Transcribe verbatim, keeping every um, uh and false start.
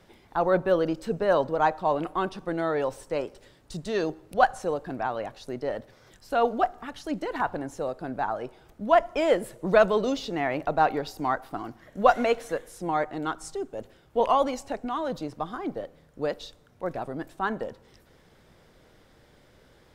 our ability to build what I call an entrepreneurial state, to do what Silicon Valley actually did. So what actually did happen in Silicon Valley? What is revolutionary about your smartphone? What makes it smart and not stupid? Well, all these technologies behind it, which were government funded.